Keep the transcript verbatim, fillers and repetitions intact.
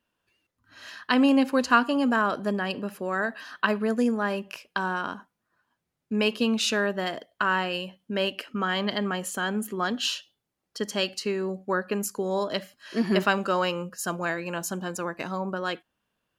I mean, if we're talking about the night before, I really like uh, making sure that I make mine and my son's lunch to take to work and school if mm-hmm. if I'm going somewhere. You know, sometimes I work at home, but like